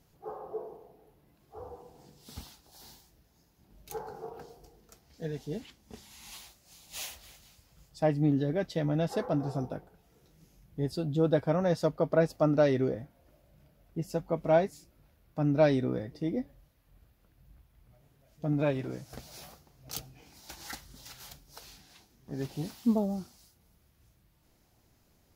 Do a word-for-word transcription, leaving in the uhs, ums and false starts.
ये देखिए साइज मिल जाएगा छः महीना से पंद्रह साल तक। ये जो दिखा रहा हूँ ना, ये सब का प्राइस पंद्रह यूरो है। इस सब का प्राइस पंद्रह यूरो है, ठीक है, पंद्रह यूरो है। ये देखिए बाबा,